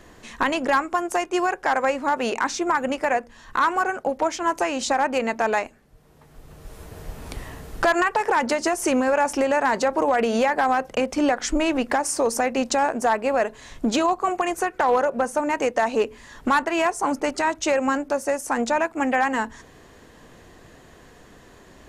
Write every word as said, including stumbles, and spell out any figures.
आणि ग्रामपंचायतीवर कारवाई व्हावी अशी मागणी करत आमरण उपोषणाचा इशारा देण्यात आलाय। कर्नाटक राज्याच्या सीमेवर असलेल्या राजापूरवाडी या गावात येथील लक्ष्मी विकास सोसायटीच्या जागेवर जिओ कंपनीचं टॉवर बसवण्यात येत आहे। मात्र या संस्थेच्या चेअरमन तसेच संचालक मंडळानं